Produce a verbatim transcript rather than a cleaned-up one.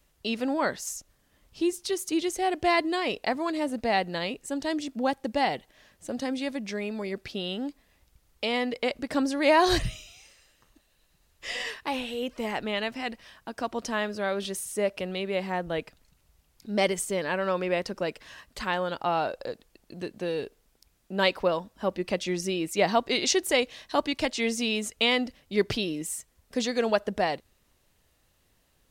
even worse. He's just, he just had a bad night. Everyone has a bad night. Sometimes you wet the bed. Sometimes you have a dream where you're peeing and it becomes a reality. I hate that, man. I've had a couple times where I was just sick and maybe I had like medicine. I don't know. Maybe I took like Tylenol, uh, the, the NyQuil, help you catch your Z's. Yeah, help. It should say help you catch your Z's and your P's because you're going to wet the bed.